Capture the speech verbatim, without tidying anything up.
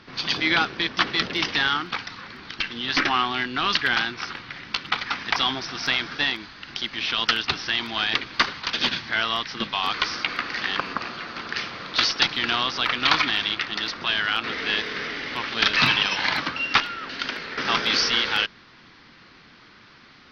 If you got fifty fifties down and you just want to learn nose grinds, it's almost the same thing. Keep your shoulders the same way, parallel to the box, and just stick your nose like a nose manny and just play around with it. Hopefully this video will help you see how to